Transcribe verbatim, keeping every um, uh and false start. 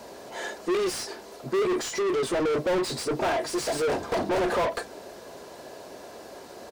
These big extruders, when they're bolted to the backs, this is a monocoque